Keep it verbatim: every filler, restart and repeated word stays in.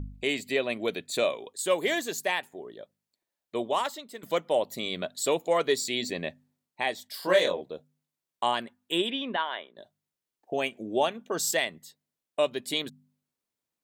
He's dealing with a toe. So here's a stat for you. The Washington football team so far this season has trailed on eighty-nine point one percent of the team's